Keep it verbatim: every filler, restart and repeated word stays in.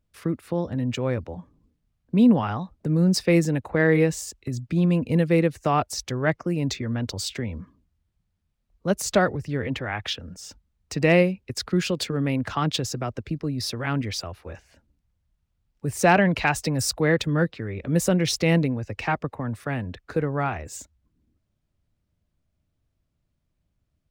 fruitful, and enjoyable. Meanwhile, the moon's phase in Aquarius is beaming innovative thoughts directly into your mental stream. Let's start with your interactions. Today, it's crucial to remain conscious about the people you surround yourself with. With Saturn casting a square to Mercury, a misunderstanding with a Capricorn friend could arise.